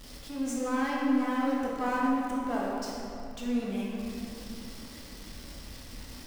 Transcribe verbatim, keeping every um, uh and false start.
He was lying now at the bottom of the boat, dreaming.